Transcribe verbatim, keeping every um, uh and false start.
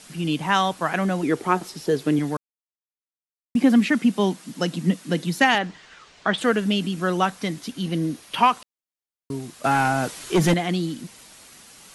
if you need help, or I don't know what your process is when you're working. Because I'm sure people, like you, like you said, are sort of maybe reluctant to even talk to who uh, is in any